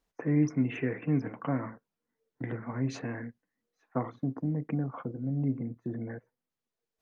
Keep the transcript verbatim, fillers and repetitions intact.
Tayit n yicerken d lqaɛ, lebɣi i sɛan, sfersen-ten akken ad xedmen nnig n tezmert.